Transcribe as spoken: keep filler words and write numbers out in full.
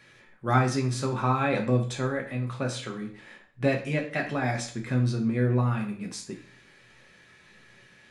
rising so high above turret and clerestory that it at last becomes a mere line against the